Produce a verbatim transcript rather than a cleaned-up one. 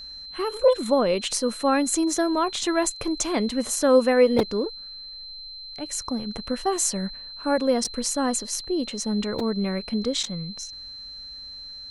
Have we voyaged so far and seen so much to rest content with so very little?" exclaimed the professor, hardly as precise of speech as under ordinary conditions.